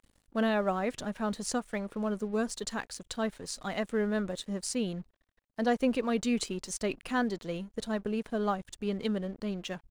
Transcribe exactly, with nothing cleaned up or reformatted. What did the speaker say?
When I arrived, I found her suffering from one of the worst attacks of typhus I ever remember to have seen, and I think it my duty to state candidly that I believe her life to be in imminent danger.